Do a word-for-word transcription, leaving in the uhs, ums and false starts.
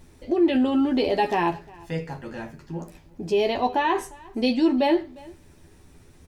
ɓurde lollude e Dakar. Fait cartographique trois. Jeere Okas nde Diourbel.